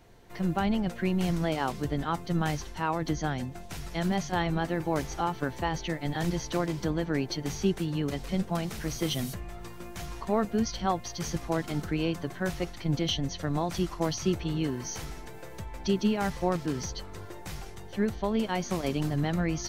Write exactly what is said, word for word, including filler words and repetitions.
Combining a premium layout with an optimized power design, M S I motherboards offer faster and undistorted delivery to the C P U at pinpoint precision. Core Boost helps to support and create the perfect conditions for multi-core C P Us. D D R four Boost. Through fully isolating the memory